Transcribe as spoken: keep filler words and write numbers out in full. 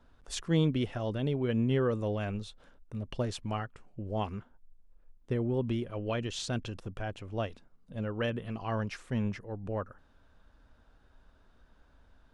the screen be held anywhere nearer the lens than the place marked one, there will be a whitish center to the patch of light and a red and orange fringe or border.